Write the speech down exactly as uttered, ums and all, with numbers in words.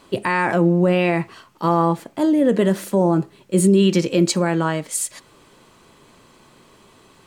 we are aware of a little bit of fun is needed into our lives.